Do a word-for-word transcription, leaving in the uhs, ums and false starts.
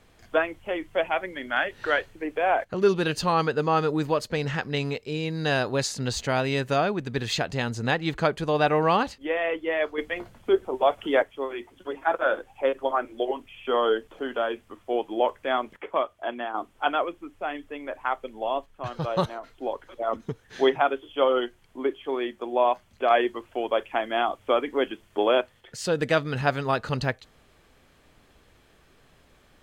Thanks heaps for having me, mate. Great to be back. A little bit of time at the moment with what's been happening in uh, Western Australia, though, with the bit of shutdowns and that. You've coped with all that all right? Yeah, yeah. We've been super lucky, actually, because we had a headline launch show two days before the lockdowns got announced. And that was the same thing that happened last time they announced lockdowns. We had a show literally the last day before they came out. So I think we're just blessed. So the government haven't, like, contacted